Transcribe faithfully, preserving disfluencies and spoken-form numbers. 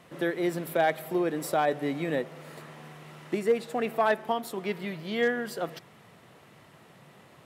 There is in fact fluid inside the unit. These H twenty-five pumps will give you years of